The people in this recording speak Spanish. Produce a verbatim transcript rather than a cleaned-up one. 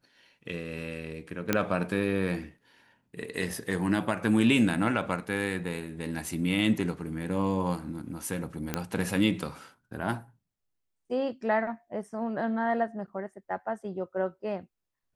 Eh, creo que la parte es, es una parte muy linda, ¿no? La parte de- de- del nacimiento y los primeros, no, no sé, los primeros tres añitos, ¿verdad? Sí, claro, es un- una de las mejores etapas y yo creo que